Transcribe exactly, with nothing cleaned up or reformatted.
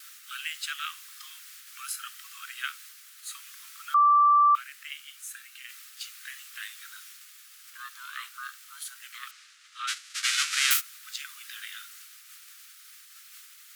ᱟᱞᱮ ᱪᱟᱞᱟᱜ ᱚᱠᱛᱚ ᱵᱟᱥ ᱨᱟᱹᱯᱩᱫᱚᱜ ᱨᱮᱭᱟᱜ ᱥᱚᱢᱵᱷᱚᱵᱚᱱᱟ ᱵᱟᱨᱮᱛᱮ ᱤᱧ ᱥᱟᱹᱨᱤᱜᱮ ᱪᱤᱱᱛᱟᱹᱨᱤᱧ ᱛᱟᱦᱮᱸ ᱠᱟᱱᱟ᱾ ᱟᱨ ᱵᱤᱞᱚᱢ ᱨᱮᱭᱟᱜ ᱚᱡᱮ ᱦᱩᱭ ᱫᱟᱲᱮᱭᱟᱜᱼᱟ᱾